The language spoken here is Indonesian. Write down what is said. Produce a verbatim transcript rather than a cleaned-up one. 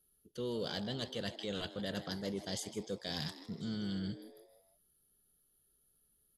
Itu ada nggak kira-kira laku daerah pantai di Tasik itu Kak? Hmm.